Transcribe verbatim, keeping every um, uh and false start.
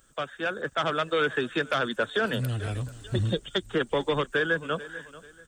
Espacial estás hablando de seiscientas habitaciones, no, claro. uh-huh. que, que pocos hoteles, ¿no?